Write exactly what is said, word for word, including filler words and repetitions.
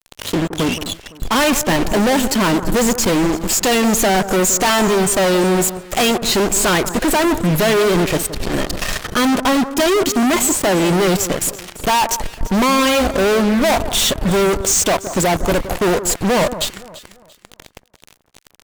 I spent a lot of time visiting stone circles, standing stones, ancient sites, because I'm very interested in it. And I don't necessarily notice that my watch will stop because I've got a quartz watch.